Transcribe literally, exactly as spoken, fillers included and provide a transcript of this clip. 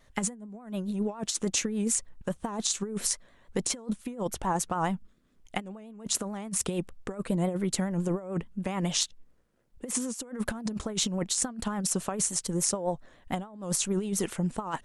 as in the morning he watched the trees, the thatched roofs, the tilled fields pass by, and the way in which the landscape, broken at every turn of the road, vanished. This is a sort of contemplation which sometimes suffices to the soul, and almost relieves it from thought.